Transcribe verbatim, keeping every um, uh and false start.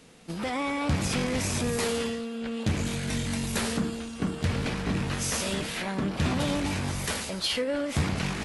Back to sleep, safe from pain and truth.